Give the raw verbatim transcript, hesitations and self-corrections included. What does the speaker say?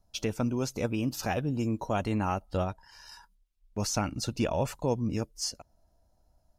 Stefan, du hast erwähnt, Freiwilligenkoordinator. Was sind denn so die Aufgaben? Ihr habt